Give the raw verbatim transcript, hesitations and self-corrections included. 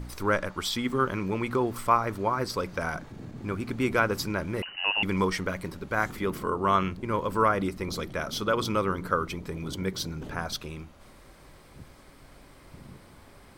threat at receiver, and when we go five wides like that, you know, he could be a guy that's in that mix. Even motion back into the backfield for a run, you know, a variety of things like that. So that was another encouraging thing, was Mixon in the pass game.